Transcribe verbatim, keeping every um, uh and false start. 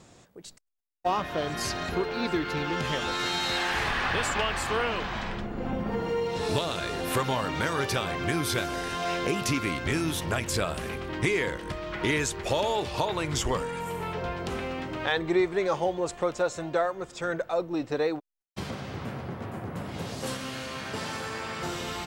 which offense for either team in Hamilton. This one's through. Live from our Maritime News Center, A T V News Nightside, here is Paul Hollingsworth. And good evening. A homeless protest in Dartmouth turned ugly today.